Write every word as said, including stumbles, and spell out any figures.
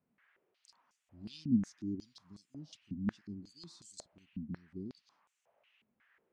Namensgebend war ursprünglich ein größeres Brückenbauwerk.